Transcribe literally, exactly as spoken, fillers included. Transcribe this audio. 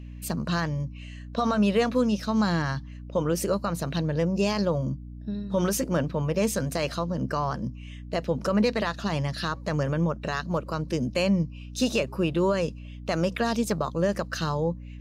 สัมพันธ์พอมามีเรื่องพวกนี้เข้ามาผมรู้สึกว่าความสัมพันธ์มันเริ่มแย่ลงผมรู้สึกเหมือนผมไม่ได้สนใจเขาเหมือนก่อนแต่ผมก็ไม่ได้ไปรักใครนะครับแต่เหมือนมันหมดรักหมดความตื่นเต้นขี้เกียจคุยด้วยแต่ไม่กล้าที่จะบอกเลิกกับเขา